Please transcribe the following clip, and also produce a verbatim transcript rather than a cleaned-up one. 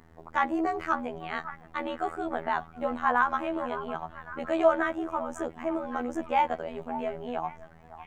การที่แม่งทำอย่างเงี้ยอันนี้ก็คือเหมือนแบบโยนภาระมาให้มึงอย่างนี้หรอหรือก็โยนหน้าที่ความรู้สึกให้มึงมารู้สึกแย่กับตัวเองอยู่คนเดียวอย่างนี้หรอ